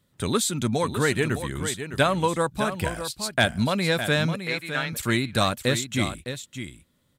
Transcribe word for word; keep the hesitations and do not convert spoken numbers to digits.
To listen to more, to great, listen interviews, to more great interviews, download our podcasts, download our podcasts at money f m eight nine three dot s g.